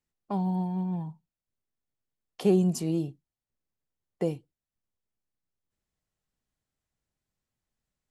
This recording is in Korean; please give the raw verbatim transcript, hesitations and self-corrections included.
어, 개인주의. 네.